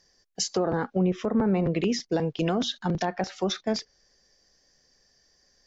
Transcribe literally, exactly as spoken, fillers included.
Es torna uniformement gris blanquinós amb taques fosques.